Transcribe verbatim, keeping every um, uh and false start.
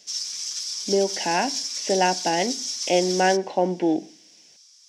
Milkha Sellapan and Mankombu